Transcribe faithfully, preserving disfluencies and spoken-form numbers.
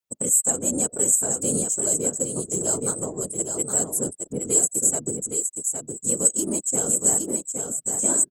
представление происхождения человека не имел аналогов интерпретацию библейских событий. Его имя Чарльз Дарвин.